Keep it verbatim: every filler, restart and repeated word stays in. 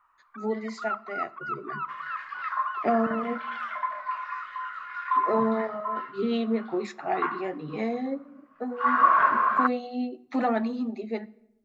Wohlgestaltet यार ये मेरे को इसका आइडिया नहीं है। कोई पुरानी हिंदी फिल्म